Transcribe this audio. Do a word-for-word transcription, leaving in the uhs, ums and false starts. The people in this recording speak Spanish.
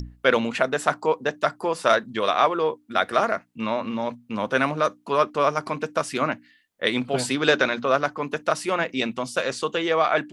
pero muchas de, esas de estas cosas yo las hablo la clara, no, no, no tenemos la, todas las contestaciones, es imposible sí. tener todas las contestaciones y entonces eso te lleva al